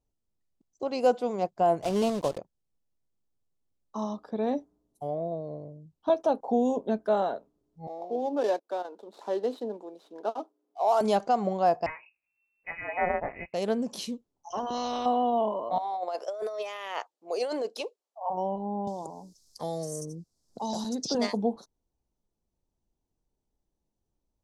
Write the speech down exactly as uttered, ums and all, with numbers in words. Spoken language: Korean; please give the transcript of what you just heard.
소리가 좀 약간 앵앵거려. 아, 그래? 어. 살짝 고음, 약간, 어. 고음을 약간 좀 잘 내시는 분이신가? 어, 아니, 약간 뭔가 약간, 약간 이런 느낌? 아, 어, 막, 은우야. 뭐 이런 느낌? 어. 어. 아, 이또 약간 목,